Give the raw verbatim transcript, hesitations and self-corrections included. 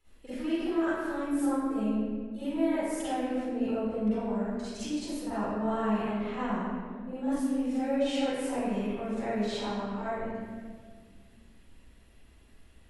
If we cannot find something, even at starting from the open door, to teach us about why and how, we must be very short-sighted or very shallow-hearted.